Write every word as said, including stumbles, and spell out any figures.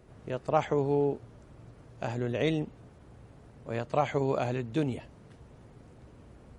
يطرحه أهل العلم ويطرحه أهل الدنيا.